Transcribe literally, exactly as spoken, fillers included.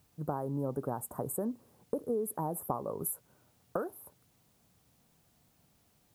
by Neil deGrasse Tyson. It is as follows. Earth,